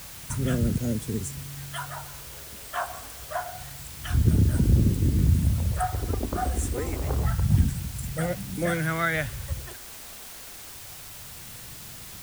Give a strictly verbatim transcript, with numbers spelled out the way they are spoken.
사랑은 단축에서 Sweet. Morning, how are you?